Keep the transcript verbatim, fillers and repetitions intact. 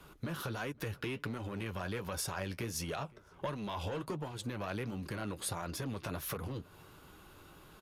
میں خلائی تحقیق میں ہونے والے وسائل کے ضیاع اور ماحول کو پہنچنے والے ممکنہ نقصان سے متنفر ہوں۔